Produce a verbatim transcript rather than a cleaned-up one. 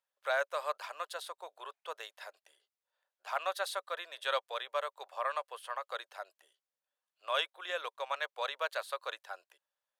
ପ୍ରାୟତଃ ଧାନ ଚାଷକୁ ଗୁରୁତ୍ୱ ଦେଇଥାନ୍ତି। ଧାନ ଚାଷ କରି ନିଜର ପରିବାରକୁ ଭରଣ ପୋଷଣ କରିଥାନ୍ତି। ନଈକୂଳିଆ ଲୋକମାନେ ପରିବା ଚାଷ କରିଥାନ୍ତି।